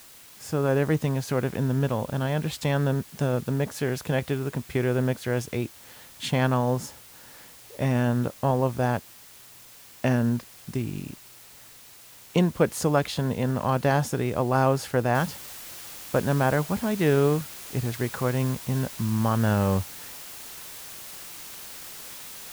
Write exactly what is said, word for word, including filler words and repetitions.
so that everything is sort of in the middle. And I understand the, the, the mixer is connected to the computer. The mixer has eight channels and all of that. And the input selection in Audacity allows for that. But no matter what I do, it is recording in mono.